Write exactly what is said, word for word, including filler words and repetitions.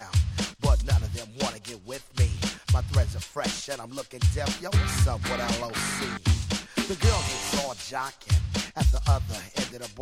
but none of them wanna get with me. My threads are fresh and I'm looking deaf. Yo, what's up with L O C? The girls is all jocking at the other end of the